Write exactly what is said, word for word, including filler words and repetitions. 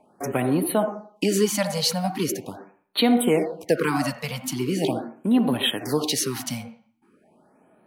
в больницу из-за сердечного приступа, чем те, кто проводит перед телевизором не больше двух часов в день.